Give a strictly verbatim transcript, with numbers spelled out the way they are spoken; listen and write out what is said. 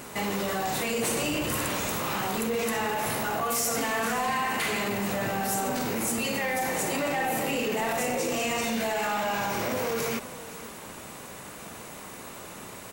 And uh, Tracy, uh, you will have uh, also Nara and uh, Peter. You will have three, David and uh,